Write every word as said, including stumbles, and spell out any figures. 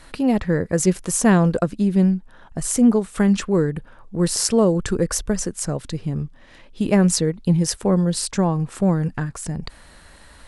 looking at her as if the sound of even a single French word were slow to express itself to him, he answered in his former strong foreign accent,